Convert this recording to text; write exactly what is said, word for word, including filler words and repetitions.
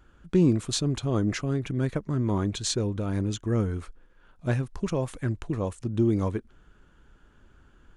Been for some time trying to make up my mind to sell Diana's Grove. I have put off and put off the doing of it.